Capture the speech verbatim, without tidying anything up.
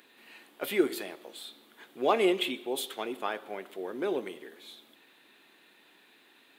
A few examples. One inch equals twenty-five point four millimeters.